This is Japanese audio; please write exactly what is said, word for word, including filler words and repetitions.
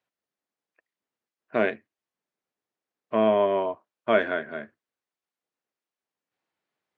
はい。ああ、はいはいはい。